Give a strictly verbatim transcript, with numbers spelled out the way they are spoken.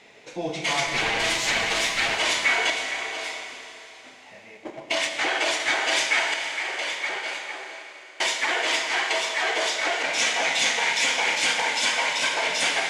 forty-five degrees.